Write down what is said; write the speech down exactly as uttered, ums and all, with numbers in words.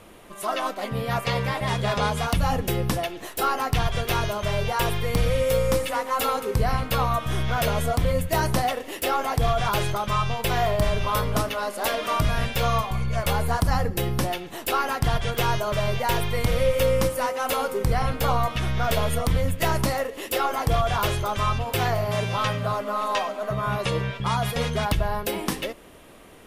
Solo tenía que querer que vas a ser mi friend, para que a tu lado veas ti. Se acabó tu tiempo, no lo supiste hacer, y ahora lloras como mujer cuando no es el momento. Que vas a ser mi friend, para que a tu lado veas ti. Se acabó tu tiempo, no lo supiste hacer, y ahora lloras como mujer cuando no, no lo más así, así que ven.